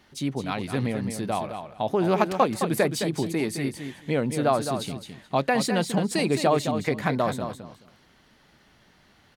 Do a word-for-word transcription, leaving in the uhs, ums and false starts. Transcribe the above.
基普哪里，这没有人知道了。好，或者说他到底是不是在基普，这也是没有人知道的事情。好，但是呢，从这个消息你可以看到什么？